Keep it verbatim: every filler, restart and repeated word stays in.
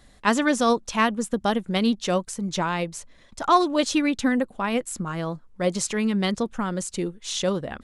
As a result, Tad was the butt of many jokes and jibes, to all of which he returned a quiet smile, registering a mental promise to show them.